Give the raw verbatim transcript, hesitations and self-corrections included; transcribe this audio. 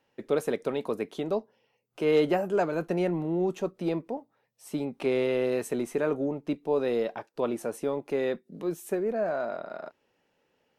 lectores electrónicos de Kindle, que ya la verdad tenían mucho tiempo sin que se le hiciera algún tipo de actualización que pues se viera